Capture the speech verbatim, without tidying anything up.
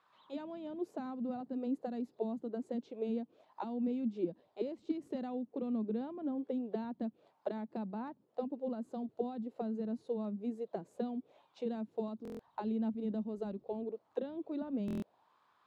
E amanhã, no sábado, ela também estará exposta das sete e meia ao meio-dia. Este será o cronograma, não tem data para acabar, então a população pode fazer a sua visitação, tirar fotos ali na Avenida Rosário Congro tranquilamente.